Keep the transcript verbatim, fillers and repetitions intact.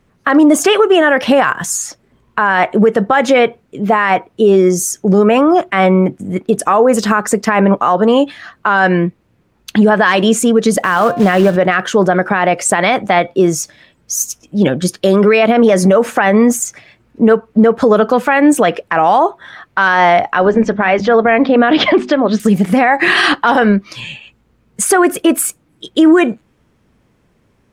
I mean, the state would be in utter chaos uh, with a budget that is looming, and th- it's always a toxic time in Albany. Um, you have the I D C, which is out. Now you have an actual Democratic Senate that is, you know, just angry at him. He has no friends, no no political friends, like, at all. Uh, I wasn't surprised Gillibrand came out against him. I'll just leave it there. Um, so it's it's it would.